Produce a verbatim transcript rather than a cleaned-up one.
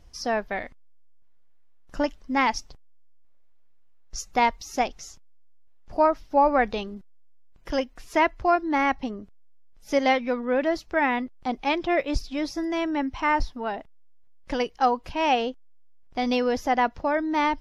server. Click Next. Step six. Port forwarding. Click Set Port Mapping. Select your router's brand and enter its username and password. Click OK. Then it will set up port map